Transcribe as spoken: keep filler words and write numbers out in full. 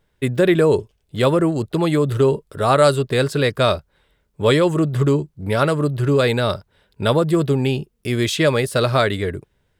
ఇద్దరిలో ఎవరు ఉత్తమయోధుడో రారాజు తేల్చలేక వయోవృద్ధుడూ జ్ఞానవృద్ధుడూ అయిన నవద్యోతుణ్ణి ఈ విషయమై సలహా అడిగాడు.